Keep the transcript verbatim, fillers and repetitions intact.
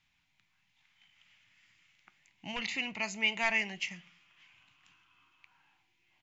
мультфильм про змей горыныча